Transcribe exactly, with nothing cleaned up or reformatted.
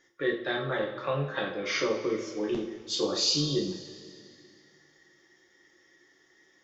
被丹麦慷慨的社会福利所吸引。